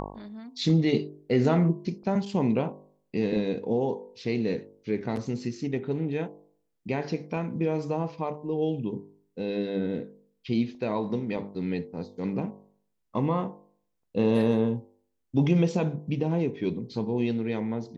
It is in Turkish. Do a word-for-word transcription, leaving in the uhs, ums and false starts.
Hı hı. Şimdi ezan bittikten sonra e, o şeyle frekansın sesiyle kalınca gerçekten biraz daha farklı oldu. E, keyif de aldım yaptığım meditasyondan. Ama e, Evet. bugün mesela bir daha yapıyordum. Sabah uyanır uyanmaz